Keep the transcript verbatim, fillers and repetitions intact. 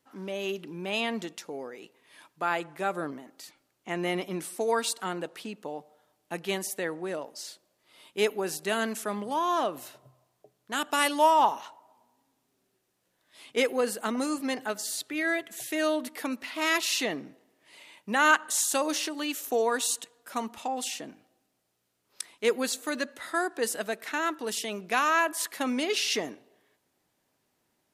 made mandatory by government and then enforced on the people against their wills. It was done from love, not by law. It was a movement of spirit-filled compassion, not socially forced compulsion. It was for the purpose of accomplishing God's commission